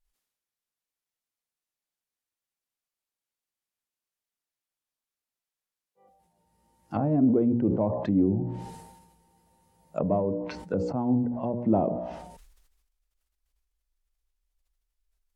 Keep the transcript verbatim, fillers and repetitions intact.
I am going to talk to you about the sound of love.